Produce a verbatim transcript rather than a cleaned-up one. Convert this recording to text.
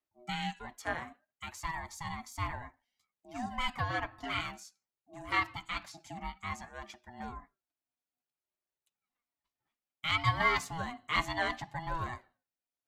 they return, et cetera, et cetera, et cetera. You make a lot of plans, you have to execute it as an entrepreneur. And the last one, as an entrepreneur,